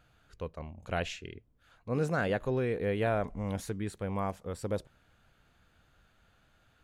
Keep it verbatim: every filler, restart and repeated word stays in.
хто там кращий. Ну, не знаю, я коли я собі спіймав себе